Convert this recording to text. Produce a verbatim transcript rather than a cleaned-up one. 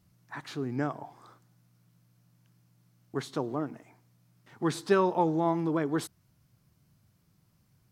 Actually, no. We're still learning. We're still along the way. We're